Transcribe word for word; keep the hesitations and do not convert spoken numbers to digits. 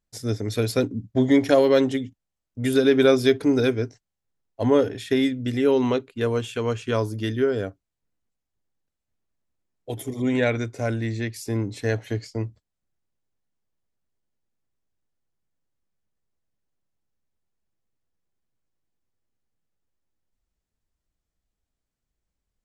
Nasıl desem, mesela sen, bugünkü hava bence güzele biraz yakındı, evet. Ama şeyi biliyor olmak, yavaş yavaş yaz geliyor ya. Oturduğun yerde terleyeceksin, şey yapacaksın.